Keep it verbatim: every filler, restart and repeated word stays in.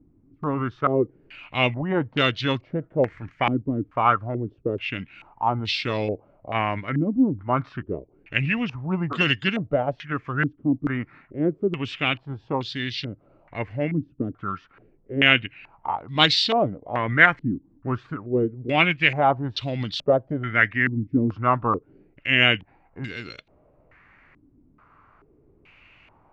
throw this out. Um, we had uh, Joe Chitko from five by five Home Inspection on the show um, a number of months ago. And he was really good, a good ambassador for his company and for the Wisconsin Association of Home Inspectors. And uh, my son, uh, Matthew, was, was wanted to have his home inspected, and I gave him Joe's number. And uh,